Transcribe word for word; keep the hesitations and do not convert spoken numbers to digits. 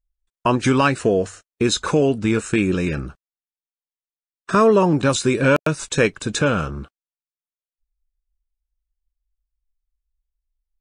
on July fourth, is called the aphelion. How long does the Earth take to turn?